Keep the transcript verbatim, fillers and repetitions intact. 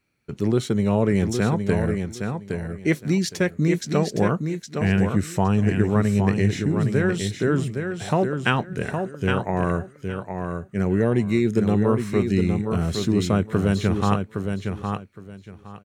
the listening audience the listening out there, audience out there. If these techniques if these don't work, techniques don't and work, if you find that you're running into issues, there's issues, there's there's help there's, out there. Help there out are there. there are you know we already gave the you know, number for the, the number uh, for suicide the, prevention uh, suicide hot prevention hot prevention hot.